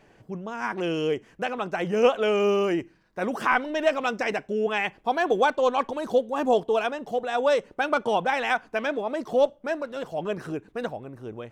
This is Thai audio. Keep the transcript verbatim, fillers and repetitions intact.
คุณมากเลยได้กำลังใจเยอะเลยแต่ลูกค้ามันไม่ได้กำลังใจจากกูไงเพราะแม่งบอกว่าตัวน็อตกูไม่ครบกูให้หกตัวแล้วแม่งครบแล้วเว้ยแม่งประกอบได้แล้วแต่แม่งบอกว่าไม่ครบแม่งจะขอเงินคืนแม่งจะขอเงินคืนเว้ย